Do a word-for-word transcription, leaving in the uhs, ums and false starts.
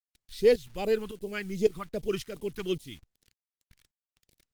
শেষবারের মতো তোমায় নিজের ঘরটা পরিষ্কার করতে বলছি।